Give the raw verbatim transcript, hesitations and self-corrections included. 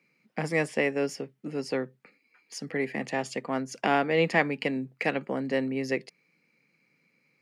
I was gonna say those are those are some pretty fantastic ones. Um, anytime we can kind of blend in music